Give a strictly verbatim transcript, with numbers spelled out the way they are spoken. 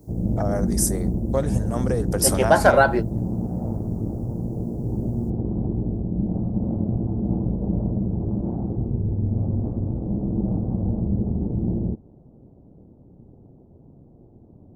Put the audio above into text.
A ver, dice, ¿cuál es el nombre del Es que pasa personaje? rápido.